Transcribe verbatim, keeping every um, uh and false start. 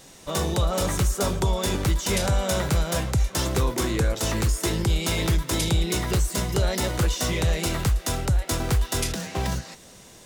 За собой печаль, чтобы ярче, сильнее любили. До свидания, прощай.